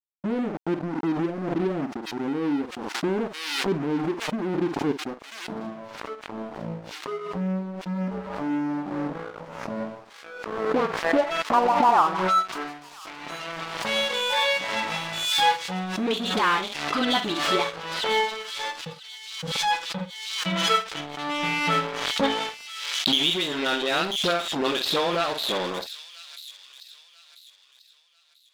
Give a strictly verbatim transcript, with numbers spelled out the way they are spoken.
Ora vediamo Arianto, se lei fa sera, e meglio più in ricetta. Grazie alla parola. Meditare con la Bibbia. Chi vive in un'alleanza non è sola o solo.